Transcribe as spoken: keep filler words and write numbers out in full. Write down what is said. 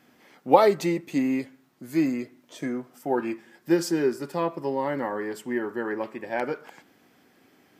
Y D P V two forty. This is the top of the line Arius. We are very lucky to have it.